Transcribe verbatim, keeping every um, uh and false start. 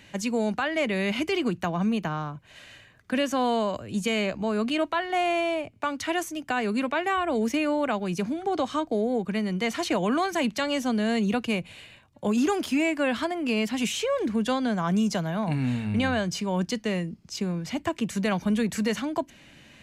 가지고 온 빨래를 해드리고 있다고 합니다. 그래서 이제 뭐 여기로 빨래방 차렸으니까 여기로 빨래하러 오세요라고 이제 홍보도 하고 그랬는데 사실 언론사 입장에서는 이렇게 어, 이런 기획을 하는 게 사실 쉬운 도전은 아니잖아요. 음. 왜냐하면 지금 어쨌든 지금 세탁기 두 대랑 건조기 두 대 산 것